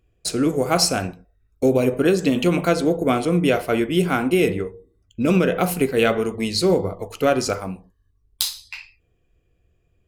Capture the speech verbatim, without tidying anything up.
Suluhu Hassan obu ari purezidenti omukazi w'okubanza omu byafaayo by'ihanga eryo n'omuri Afrika ya burugwizooba okutwariza hamwe.